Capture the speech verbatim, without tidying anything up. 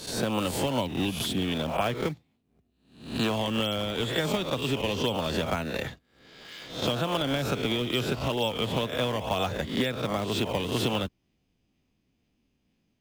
semmoinen Phonoglubs-niminen paikka, johon, jos ikään soittaa tosi paljon suomalaisia bändejä. Se on semmoinen messa, että jos et halua, jos haluat Eurooppaan lähteä kiertämään tosi paljon, tosi monet